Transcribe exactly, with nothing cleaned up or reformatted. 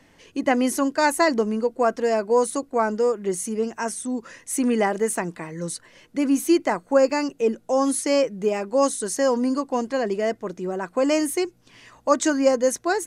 Y también son casa el domingo cuatro de agosto cuando reciben a su similar de San Carlos. De visita juegan el once de agosto, ese domingo contra la Liga Deportiva Alajuelense. Ocho días después